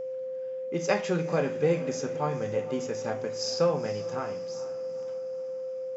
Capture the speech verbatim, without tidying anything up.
It's actually quite a big disappointment that this has happened so many times.